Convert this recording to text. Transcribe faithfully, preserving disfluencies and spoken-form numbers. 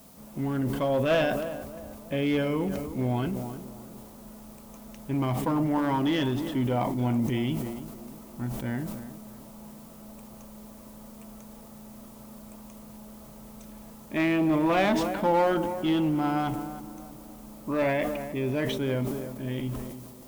We're going to call that A O one. And my firmware on it is two point one B. Right there. And the last card in my rack is actually a, a